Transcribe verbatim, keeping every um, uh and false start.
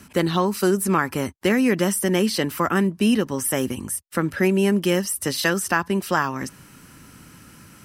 then Whole Foods Market. They're your destination for unbeatable savings, from premium gifts to show-stopping flowers.